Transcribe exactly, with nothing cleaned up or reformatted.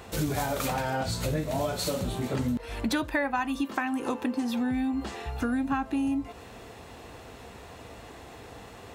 Who Had It Last. I think all that stuff is becoming... Joe Paravati, he finally opened his room for room hopping.